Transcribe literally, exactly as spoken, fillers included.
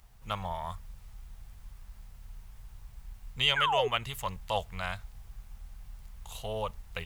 นะหมอนี่ยังไม่รวมวันที่ฝนตกนะโคตรติด